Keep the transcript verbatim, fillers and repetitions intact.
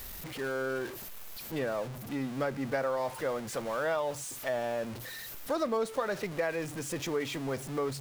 you're, you know, you might be better off going somewhere else. And for the most part, I think that is the situation with most